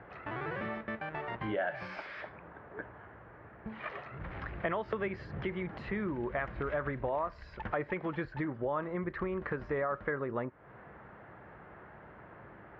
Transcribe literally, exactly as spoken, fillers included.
Yes. And also they give you two after every boss. I think we'll just do one in between because they are fairly lengthy.